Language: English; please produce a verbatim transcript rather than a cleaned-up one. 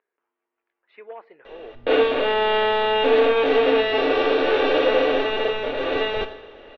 She wasn't home.